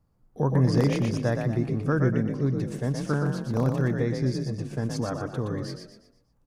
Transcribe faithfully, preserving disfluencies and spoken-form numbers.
Organizations that can be converted include defense firms, military bases, and defense laboratories.